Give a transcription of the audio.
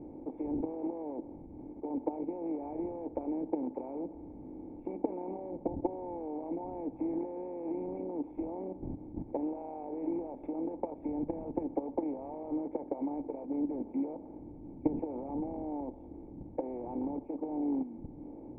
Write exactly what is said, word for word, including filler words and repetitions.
Siendo los contagios diarios están en central, sí tenemos un poco, vamos a decirle, de disminución en la derivación de pacientes al sector privado de nuestra cama de terapia intensiva, que cerramos eh, anoche con